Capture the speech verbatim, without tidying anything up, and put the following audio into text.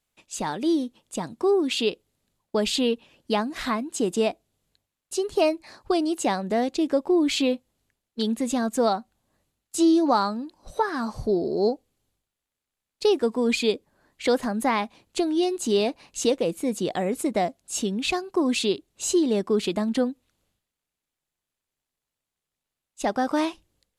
小丽讲故事，我是杨涵姐姐。今天为你讲的这个故事，名字叫做《鸡王画虎》。这个故事收藏在郑渊洁写给自己儿子的情商故事系列故事当中。小乖乖，